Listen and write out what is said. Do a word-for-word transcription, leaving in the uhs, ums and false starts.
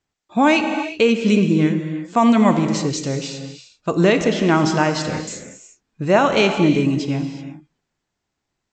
Hoi, Evelien hier, van de Morbide Zusters. Wat leuk dat je naar ons luistert. Wel even een dingetje.